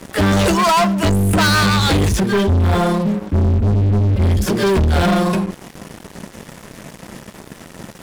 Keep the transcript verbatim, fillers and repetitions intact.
You love this song. It's a good girl. It's a good girl.